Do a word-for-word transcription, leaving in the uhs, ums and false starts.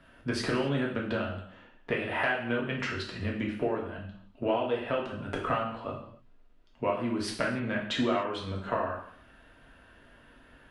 This could only have been done. They had had no interest in him before then, while they held him at the Crime Club, while he was spending that two hours in the car.